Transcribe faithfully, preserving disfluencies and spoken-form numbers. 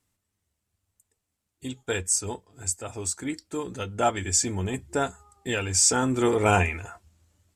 Il pezzo è stato scritto da Davide Simonetta e Alessandro Raina.